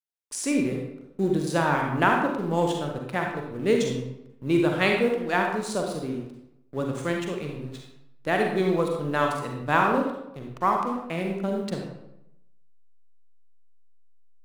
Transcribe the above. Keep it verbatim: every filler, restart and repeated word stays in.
seated, who desired not the promotion of the Catholic religion, neither hankered after subsidies, whether French or English. That agreement was pronounced invalid, improper, and contemptible.